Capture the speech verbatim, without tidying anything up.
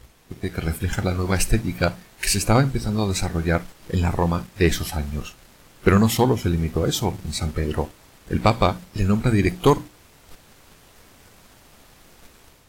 que refleja la nueva estética que se estaba empezando a desarrollar en la Roma de esos años. Pero no solo se limitó a eso en San Pedro. El Papa le nombra director